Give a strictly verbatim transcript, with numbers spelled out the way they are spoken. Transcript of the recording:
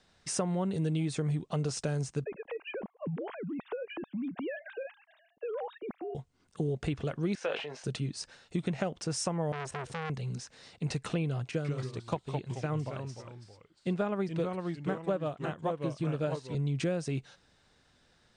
Someone in the newsroom who understands the bigger picture of why researchers need the access they're asking for, or people at research institutes who can help to summarise their findings into cleaner journalistic copy and sound bites. In Valerie's book, Matt Weber at Rutgers University in New Jersey